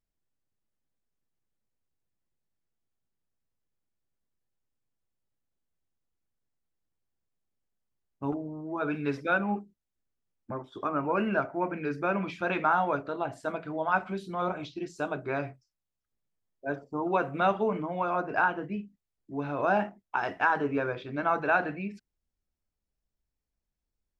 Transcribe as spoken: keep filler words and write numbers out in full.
هو بالنسبه له مبسوط. انا بقول لك هو بالنسبه له مش فارق معاه هو يطلع السمك، هو معاه فلوس ان هو يروح يشتري السمك جاهز. بس هو دماغه ان هو يقعد القعده دي، وهواه على القعده دي يا باشا، ان انا اقعد القعده دي.